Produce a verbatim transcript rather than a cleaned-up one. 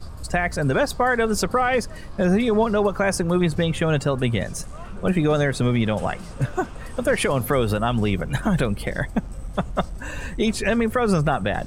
tax, and the best part of the surprise is that you won't know what classic movie is being shown until it begins. What if you go in there, it's a movie you don't like? If they're showing Frozen, I'm leaving. I don't care. Each, I mean, Frozen's not bad.